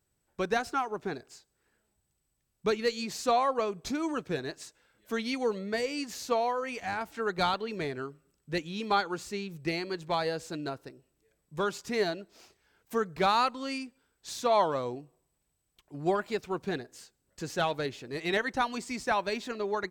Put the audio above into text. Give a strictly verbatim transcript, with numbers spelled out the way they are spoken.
But that's not repentance. But that ye sorrowed to repentance, for ye were made sorry after a godly manner, that ye might receive damage by us and nothing. Verse ten, for godly sorrow worketh repentance to salvation. And every time we see salvation in the Word of